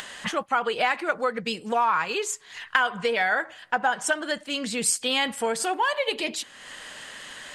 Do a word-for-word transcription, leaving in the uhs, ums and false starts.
actual, probably accurate word to be lies out there about some of the things you stand for. So I wanted to get you